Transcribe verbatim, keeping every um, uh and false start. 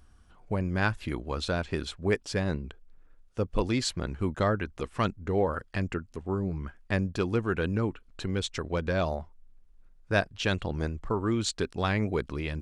When Matthew was at his wit's end, the policeman who guarded the front door entered the room and delivered a note to Mister Waddell. That gentleman perused it languidly and